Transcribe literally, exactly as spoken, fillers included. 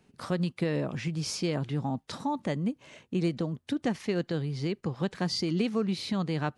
Chroniqueur judiciaire durant trente années, il est donc tout à fait autorisé pour retracer l'évolution des rapports